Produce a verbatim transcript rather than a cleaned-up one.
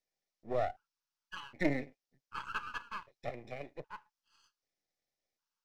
What? Dun, dun.